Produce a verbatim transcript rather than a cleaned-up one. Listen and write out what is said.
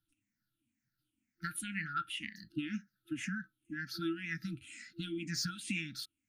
that's not an option. Yeah, for sure. You're absolutely right. I think, you know, we dissociate